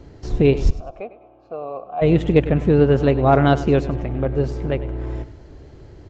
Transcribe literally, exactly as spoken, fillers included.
space. Okay, so I used to get confused with this like Varanasi or something, but this like